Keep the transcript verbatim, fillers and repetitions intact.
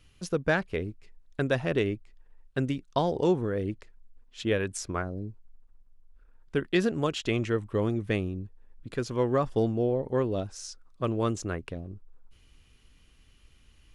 the backache, and the headache, and the all-over ache," she added, smiling. "There isn't much danger of growing vain because of a ruffle more or less on one's nightgown."